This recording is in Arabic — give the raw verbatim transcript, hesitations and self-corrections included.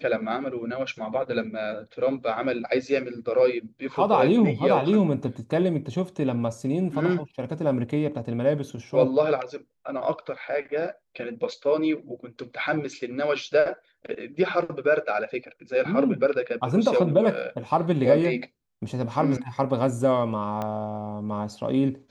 لما عملوا نوش مع بعض، لما ترامب عمل عايز يعمل ضرائب، بيفرض قضى ضرائب عليهم قضى عليهم. انت بتتكلم، انت شفت لما الصينيين فتحوا مية وخمسين. الشركات الامريكيه بتاعت الملابس والشنط. والله العظيم انا اكتر حاجه كانت بسطاني وكنت متحمس للنوش ده، دي حرب بارده على فكره، زي الحرب امم البارده كانت بين اصل انت روسيا خد و... بالك الحرب اللي جايه وامريكا. مش هتبقى حرب زي امم حرب غزه مع مع اسرائيل.